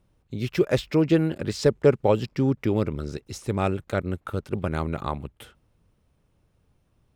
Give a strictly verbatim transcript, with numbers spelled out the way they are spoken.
یہِ چھُ oestrogen ریسೆپٹر positive tumour منٛز استعمال کرنہٕ خٲطرٕ بناونہٕ آمُت۔